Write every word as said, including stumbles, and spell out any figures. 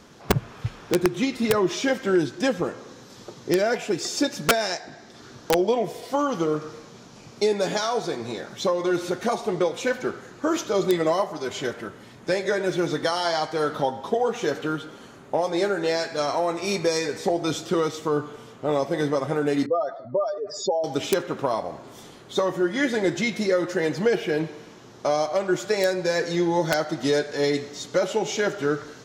that the G T O shifter is different. It actually sits back a little further in the housing here. So there's a custom built shifter. Hurst doesn't even offer this shifter. Thank goodness there's a guy out there called Core Shifters on the internet, uh, on eBay, that sold this to us for, I don't know, I think it was about one hundred eighty bucks, but it solved the shifter problem. So if you're using a G T O transmission, uh, understand that you will have to get a special shifter